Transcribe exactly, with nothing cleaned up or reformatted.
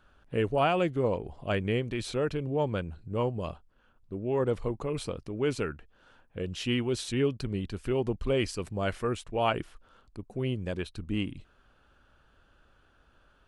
A while ago I named a certain woman, Noma, the ward of Hokosa, the wizard, and she was sealed to me to fill the place of my first wife, the queen that is to be.